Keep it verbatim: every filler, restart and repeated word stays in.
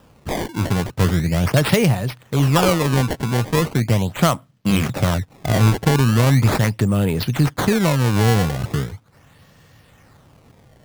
He's going to perjure against us. He has. He's running against, well, firstly, Donald Trump. Mm. At the time. Uh, he's called him non-sanctimonious, which is too long a war, I think.